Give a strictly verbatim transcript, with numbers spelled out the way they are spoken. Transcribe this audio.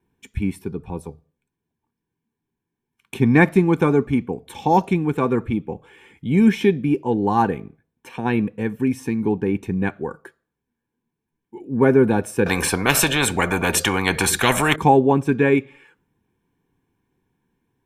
piece to the puzzle. Connecting with other people, talking with other people. You should be allotting time every single day to network. Whether that's sending some messages, whether that's doing a discovery call once a day,